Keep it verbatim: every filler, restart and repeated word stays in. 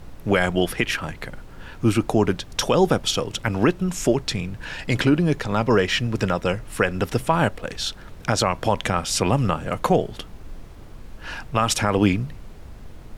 Werewolf Hitchhiker, who's recorded twelve episodes and written fourteen, including a collaboration with another friend of the fireplace, as our podcast's alumni are called. Last Halloween,